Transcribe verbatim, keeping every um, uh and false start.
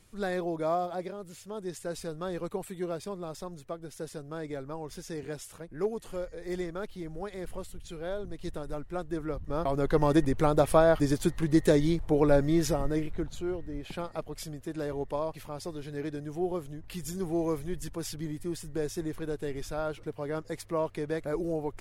l'aérogare, agrandissement des stationnements et reconfiguration de l'ensemble du parc de stationnement également. On le sait, c'est restreint. L'autre euh, élément qui est moins infrastructurel, mais qui est en, dans le plan de développement, on a commandé des plans d'affaires, des études plus détaillées pour la mise en agriculture des champs à proximité de l'aéroport, qui fera en sorte de générer de nouveaux revenus. Qui dit nouveaux revenus, dit possibilité aussi de baisser les frais d'atterrissage. Le programme Explore Québec, euh, où on va